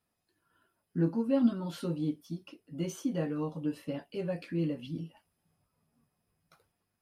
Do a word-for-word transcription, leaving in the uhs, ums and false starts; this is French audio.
Le gouvernement soviétique décide alors de faire évacuer la ville.